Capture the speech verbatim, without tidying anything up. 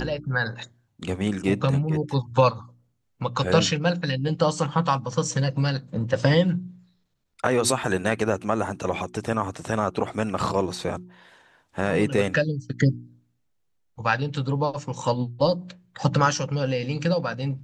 معلقه ملح جميل جدا وكمون جدا. وكزبره. ما حلو. تكترش الملح لان انت اصلا حاطط على البطاطس هناك ملح، انت فاهم. ايوه صح، لانها كده هتملح، انت لو حطيت هنا وحطيت هنا هتروح منك خالص فعلا. ها اه ايه انا تاني؟ بتكلم في كده. وبعدين تضربها في الخلاط، تحط معاها شويه ميه قليلين كده، وبعدين